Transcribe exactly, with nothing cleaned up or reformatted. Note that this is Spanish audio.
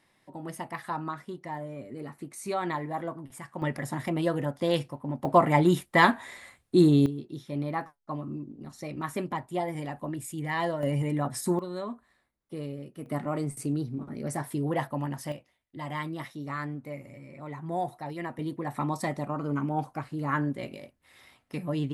como esa caja mágica de, de la ficción al verlo quizás como el personaje medio grotesco, como poco realista, y, y genera como, no sé, más empatía desde la comicidad o desde lo absurdo que, que terror en sí mismo. Digo, esas figuras como, no sé, la araña gigante eh, o la mosca. Había una película famosa de terror de una mosca gigante que, que hoy